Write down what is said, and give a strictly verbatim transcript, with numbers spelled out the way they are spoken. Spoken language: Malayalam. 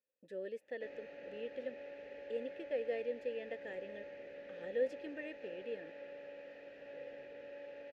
ജോലിസ്ഥലത്തും വീട്ടിലും എനിക്ക് കൈകാര്യം ചെയ്യേണ്ട കാര്യങ്ങൾ ആലോചിക്കുമ്പോഴേ പേടിയാണ്.